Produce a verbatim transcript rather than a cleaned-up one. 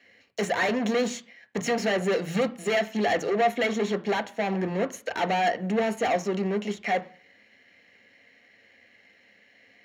Ist eigentlich beziehungsweise wird sehr viel als oberflächliche Plattform genutzt, aber du hast ja auch so die Möglichkeit